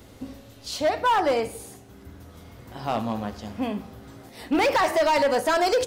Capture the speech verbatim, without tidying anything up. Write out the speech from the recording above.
Ce bales? Ha, mamacan. Մենք այստեղ այլևս անելիք